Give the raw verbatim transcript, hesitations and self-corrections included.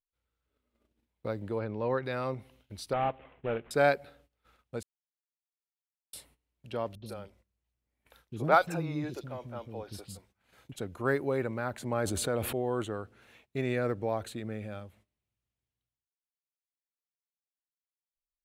But I can go ahead and lower it down and stop, let it set. Let's job's done. So that's how you use the compound pulley system. It's a great way to maximize a set of fours or any other blocks that you may have.